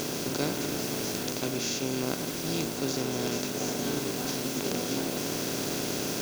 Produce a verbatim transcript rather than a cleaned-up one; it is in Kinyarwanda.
ga abishima yikoze mu nda.